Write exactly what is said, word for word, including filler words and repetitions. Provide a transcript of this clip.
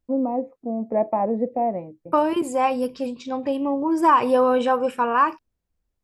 mas com preparos diferentes. Pois é, e aqui a gente não tem munguzá. E eu já ouvi falar